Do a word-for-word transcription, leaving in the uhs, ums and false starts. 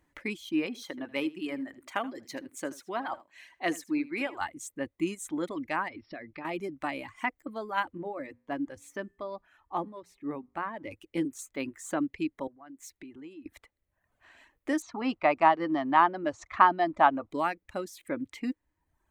appreciation of avian intelligence as well, as we realize that these little guys are guided by a heck of a lot more than the simple, almost robotic instincts some people once believed. This week I got an anonymous comment on a blog post from two